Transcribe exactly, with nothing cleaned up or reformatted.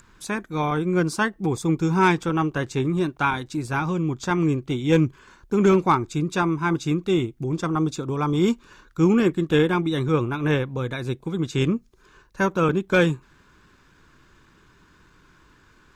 Xét gói ngân sách bổ sung thứ hai cho năm tài chính hiện tại trị giá hơn một trăm nghìn tỷ yên, tương đương khoảng chín trăm hai mươi chín tỷ bốn trăm năm mươi triệu đô la Mỹ, cứu nền kinh tế đang bị ảnh hưởng nặng nề bởi đại dịch covid mười chín. Theo tờ Nikkei,